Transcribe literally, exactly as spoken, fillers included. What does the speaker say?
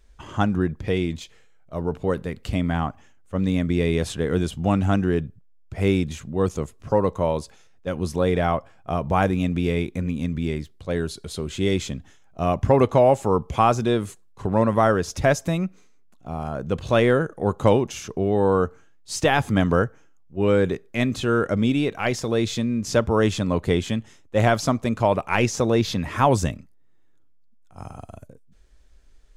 hundred page uh, report that came out from the N B A yesterday, or this one hundred page worth of protocols that was laid out uh, by the N B A and the N B A's Players Association. Uh, protocol for positive coronavirus testing. Uh, the player or coach or staff member would enter immediate isolation separation location. They have something called isolation housing. Uh,